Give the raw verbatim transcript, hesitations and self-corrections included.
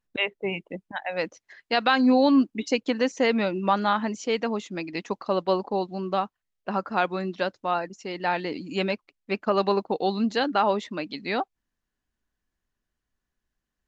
Besleyici. Ha, evet. Ya ben yoğun bir şekilde sevmiyorum. Bana hani şey de hoşuma gidiyor. Çok kalabalık olduğunda daha karbonhidrat vari şeylerle yemek ve kalabalık olunca daha hoşuma gidiyor.